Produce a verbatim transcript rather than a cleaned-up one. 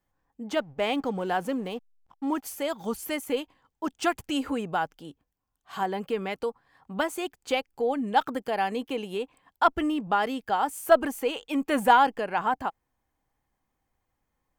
جب بینک ملازم نے مجھ سے غصے سے اچٹتی ہوئی بات کی حالانکہ میں تو بس ایک چیک کو نقد کرانے کے لیے اپنی باری کا صبر سے انتظار کر رہا تھا۔